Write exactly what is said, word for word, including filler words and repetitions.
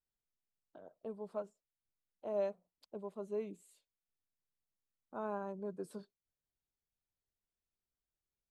Eu vou fazer. É, eu vou fazer isso. Ai, meu Deus.